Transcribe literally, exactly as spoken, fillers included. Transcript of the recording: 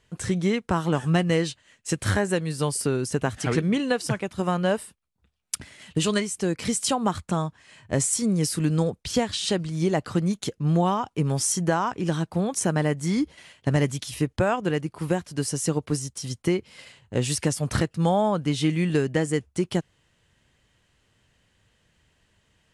intrigués par leur manège. C'est très amusant ce, cet article. Ah oui. mille neuf cent quatre-vingt-neuf, le journaliste Christian Martin euh, signe sous le nom Pierre Chablier la chronique « Moi et mon sida ». Il raconte sa maladie, la maladie qui fait peur, de la découverte de sa séropositivité euh, jusqu'à son traitement, des gélules d'A Z T.